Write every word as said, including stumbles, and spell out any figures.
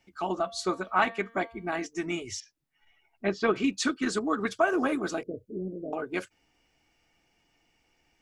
he called up so that I could recognize Denise. And so he took his award, which by the way was like a three hundred dollar gift.